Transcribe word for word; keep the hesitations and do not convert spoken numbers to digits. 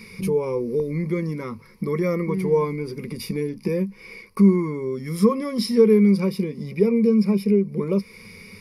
좋아하고 웅변이나 노래하는 거 음. 좋아하면서 그렇게 지낼 때 그 유소년 시절에는 사실 입양된 사실을 몰랐.